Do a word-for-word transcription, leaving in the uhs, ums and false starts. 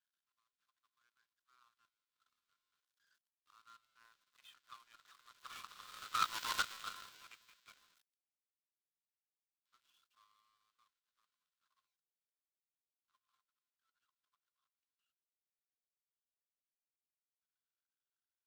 فترة معينة انتباه على على التيشيرت او اليونيفورم بتاعها، فبقى الموضوع كان غريب جدا. بس ف لا كنت خلاص طالما حطيت الماتيريال شفت مكانها خلاص.